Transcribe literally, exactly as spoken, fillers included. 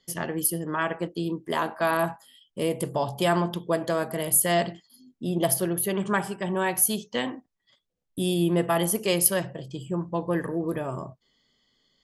servicios de marketing, placas, eh, te posteamos, tu cuenta va a crecer, y las soluciones mágicas no existen, y me parece que eso desprestigia un poco el rubro